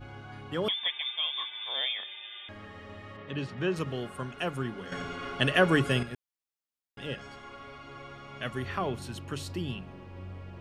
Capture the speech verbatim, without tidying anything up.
The only it is visible from everywhere, and everything is it. Every house is pristine.